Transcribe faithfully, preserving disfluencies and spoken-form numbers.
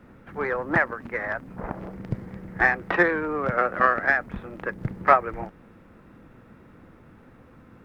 we'll never get, and two uh, are absent that probably won't